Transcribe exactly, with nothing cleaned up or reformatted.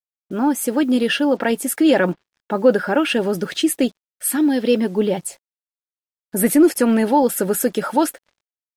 Но сегодня решила пройти сквером. Погода хорошая, воздух чистый, самое время гулять. Затянув темные волосы в высокий хвост,